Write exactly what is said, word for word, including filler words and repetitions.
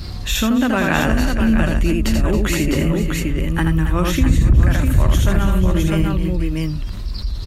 són de vegades invertits a Occident en negocis que reforcen el moviment.